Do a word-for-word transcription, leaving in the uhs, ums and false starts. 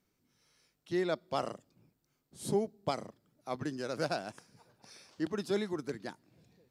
கீழே per super அப்படிங்கிறத இப்படி சொல்லி கொடுத்துருக்கேன்.